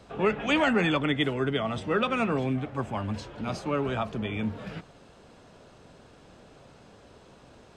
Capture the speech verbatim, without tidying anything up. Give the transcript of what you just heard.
We're, we weren't really looking to get over, to be honest. We're looking at our own performance, and that's where we have to be. And